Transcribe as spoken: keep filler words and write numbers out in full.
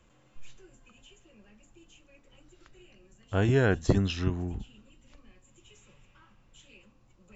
а я один живу